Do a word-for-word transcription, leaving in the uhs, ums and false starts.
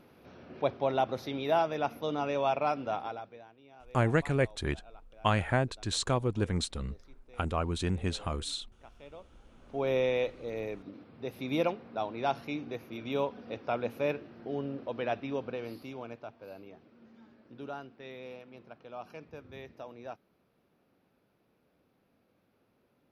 Pues por la proximidad de la zona de Barranda a la pedanía de... I recollected I had discovered Livingstone and I was in his house. Pues eh, decidieron, la unidad G I L decidió establecer un operativo preventivo en estas pedanías. Durante, mientras que los agentes de esta unidad